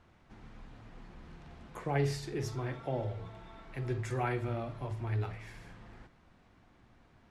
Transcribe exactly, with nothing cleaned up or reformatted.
Christ is my all and the driver of my life.